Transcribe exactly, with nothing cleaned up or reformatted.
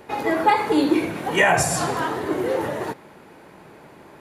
Confetti. Yes.